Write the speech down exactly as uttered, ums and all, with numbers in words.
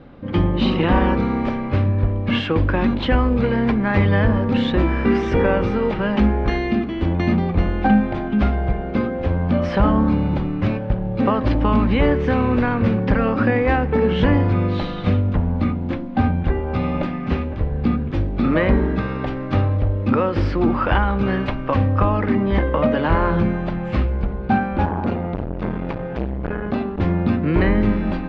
Świat szuka ciągle najlepszych wskazówek, co podpowiedzą nam trochę jak żyć. My go słuchamy pokornie od lat. My